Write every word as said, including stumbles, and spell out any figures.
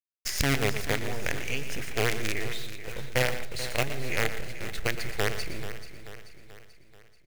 Sealed for more than eighty-four years, the vault was finally opened in twenty fourteen.